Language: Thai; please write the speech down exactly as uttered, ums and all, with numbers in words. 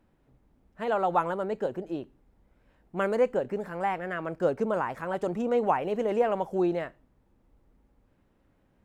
ให้เราระวังแล้วมันไม่เกิดขึ้นอีกมันไม่ได้เกิดขึ้นครั้งแรกนะนะมันเกิดขึ้นมาหลายครั้งแล้วจนพี่ไม่ไหวเนี่ยพี่เลยเรียกเรามาคุยเนี่ย